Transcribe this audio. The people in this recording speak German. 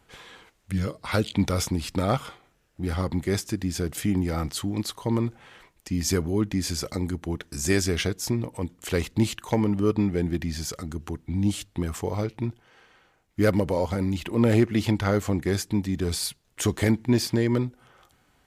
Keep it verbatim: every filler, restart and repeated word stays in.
Wir halten das nicht nach. Wir haben Gäste, die seit vielen Jahren zu uns kommen, die sehr wohl dieses Angebot sehr, sehr schätzen und vielleicht nicht kommen würden, wenn wir dieses Angebot nicht mehr vorhalten. Wir haben aber auch einen nicht unerheblichen Teil von Gästen, die das zur Kenntnis nehmen,